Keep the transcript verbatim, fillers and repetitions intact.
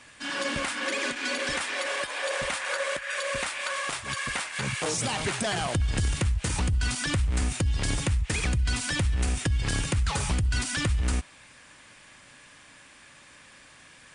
Slap it down.